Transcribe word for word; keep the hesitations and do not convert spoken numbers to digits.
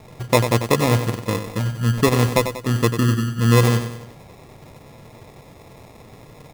Attaccata non attaccata, non si erano fatti tentativi, non erano